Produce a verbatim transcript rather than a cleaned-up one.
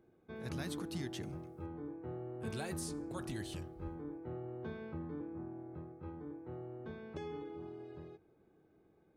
Het Leids kwartiertje. Het Leids kwartiertje.